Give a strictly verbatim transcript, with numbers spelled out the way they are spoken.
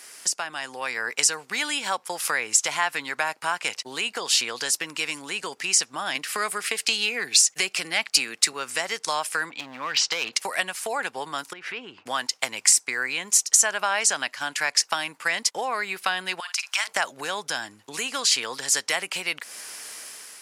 by my lawyer is a really helpful phrase to have in your back pocket. Legal Shield has been giving legal peace of mind for over fifty years. They connect you to a vetted law firm in your state for an affordable monthly fee. Want an experienced set of eyes on a contract's fine print? Or you finally want to get that will done? Legal Shield has a dedicated...